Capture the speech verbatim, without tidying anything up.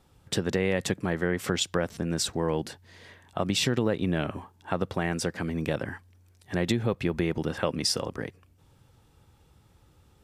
To the day I took my very first breath in this world, I'll be sure to let you know how the plans are coming together, and I do hope you'll be able to help me celebrate.